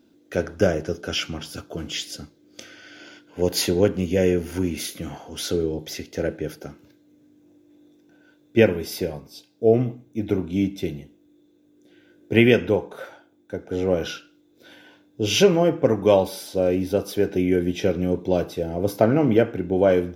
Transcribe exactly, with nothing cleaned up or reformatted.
когда этот кошмар закончится. Вот сегодня я и выясню у своего психотерапевта. Первый сеанс. Ом и другие тени. Привет, док. Как поживаешь? С женой поругался из-за цвета ее вечернего платья, а в остальном я пребываю